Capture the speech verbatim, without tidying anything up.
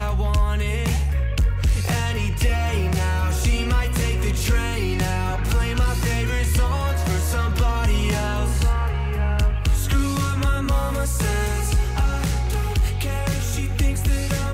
I wanted. Any day now, she might take the train out, play my favorite songs for somebody else. Screw what my mama says, I don't care if she thinks that I'm